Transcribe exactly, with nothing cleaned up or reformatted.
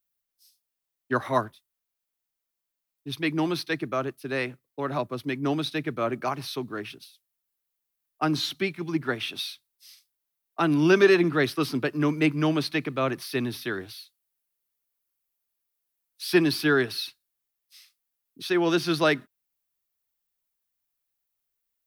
your heart. Just make no mistake about it today. Lord, help us. Make no mistake about it. God is so gracious, unspeakably gracious, unlimited in grace. Listen, but no, make no mistake about it. Sin is serious. Sin is serious. You say, well, this is like